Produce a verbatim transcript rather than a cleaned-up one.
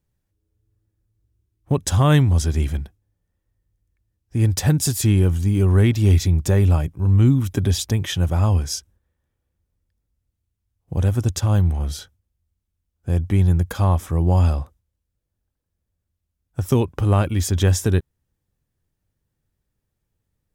What time was it even? The intensity of the irradiating daylight removed the distinction of hours. Whatever the time was, they had been in the car for a while. A thought politely suggested it.